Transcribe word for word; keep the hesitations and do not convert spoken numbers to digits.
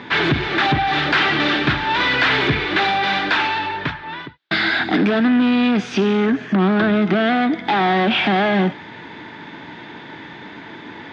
I'm gonna miss you more than I have.